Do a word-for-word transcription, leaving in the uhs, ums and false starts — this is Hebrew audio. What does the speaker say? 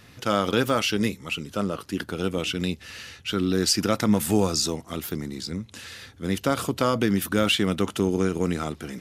את הרבע השני, מה שניתן להכתיר כרבע השני של סדרת המבוא הזו על פמיניזם, ונפתח אותה במפגש עם הדוקטור רוני הלפרין.